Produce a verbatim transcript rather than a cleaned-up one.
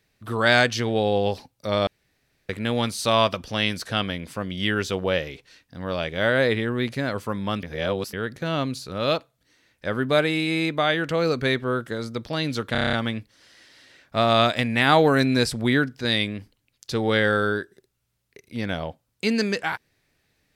gradual, uh, like no one saw the planes coming from years away. And we're like, all right, here we come. Or from months. Yeah, well, here it comes. Up. Everybody buy your toilet paper because the planes are coming. Uh, and now we're in this weird thing to where, you know, in the